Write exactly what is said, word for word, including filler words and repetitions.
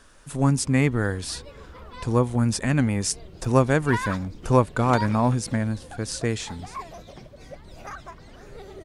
love one's neighbors, to love one's enemies, to love everything, to love God in all his manifestations.